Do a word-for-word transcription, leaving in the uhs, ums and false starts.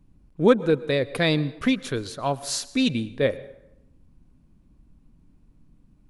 Would that there came preachers of speedy death.